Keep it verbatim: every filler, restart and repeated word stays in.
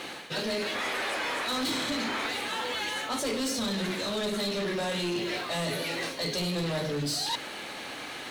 Okay. Um, I'll take this time. I want to thank everybody at, at Damon Records.